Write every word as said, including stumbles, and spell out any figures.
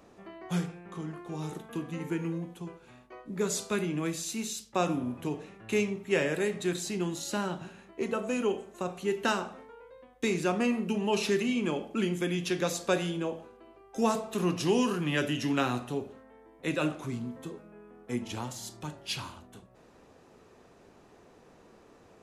Ecco il quarto divenuto. Gasparino è sì sparuto che in pie reggersi non sa, e davvero fa pietà. Pesa men d'un moscerino l'infelice Gasparino. Quattro giorni ha digiunato ed al quinto è già spacciato.